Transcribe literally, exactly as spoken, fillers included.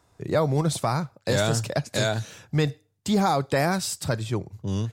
Jeg er jo Monas far, Astras ja, kæreste. Ja. Men de har jo deres tradition. Mm.